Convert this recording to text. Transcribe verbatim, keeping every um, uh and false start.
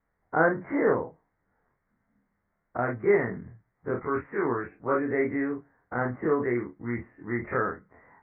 Until, again, the pursuers, what do they do? Until they re- return.